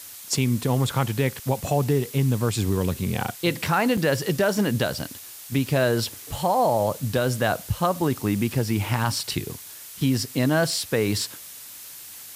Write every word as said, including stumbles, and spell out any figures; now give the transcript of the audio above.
seem to almost contradict what Paul did in the verses we were looking at. It kind of does. It doesn't. It doesn't. Because Paul does that publicly because he has to. He's in a space